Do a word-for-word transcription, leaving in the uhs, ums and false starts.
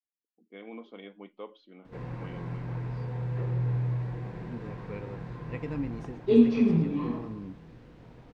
Tienen unos sonidos muy tops y unas letras muy, muy buenas. De acuerdo. Ya que también hice este ejercicio con,